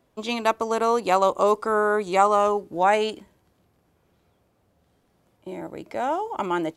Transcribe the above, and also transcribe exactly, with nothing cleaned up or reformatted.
Changing it up a little, yellow ochre, yellow, white. Here we go. I'm on the